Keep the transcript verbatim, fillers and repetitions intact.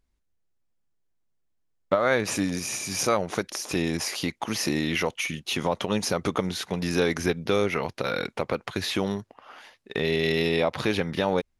Bah ouais, c'est c'est ça en fait, c'est ce qui est cool, c'est genre tu, tu vas en ton rythme, c'est un peu comme ce qu'on disait avec Zelda, genre t'as t'as pas de pression. Et après j'aime bien ouais.